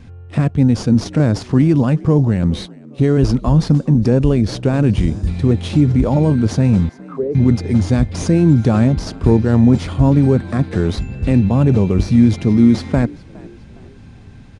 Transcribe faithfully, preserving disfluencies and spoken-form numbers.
Happiness and stress-free life programs. Here is an awesome and deadly strategy to achieve the all of the same. Craig Wood's Exact Same Diets program, which Hollywood actors and bodybuilders use to lose fat.